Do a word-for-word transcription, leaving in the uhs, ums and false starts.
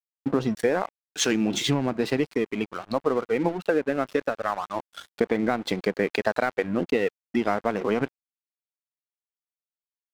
ejemplo, sincera, soy muchísimo más de series que de películas, ¿no? Pero porque a mí me gusta que tengan cierta trama, ¿no? Que te enganchen, que te, que te atrapen, ¿no? Que digas, vale, voy a ver